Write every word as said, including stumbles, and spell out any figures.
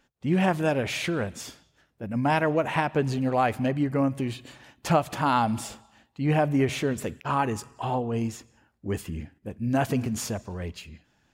Do you have that assurance that no matter what happens in your life, maybe you're going through tough times, do you have the assurance that God is always with you, that nothing can separate you?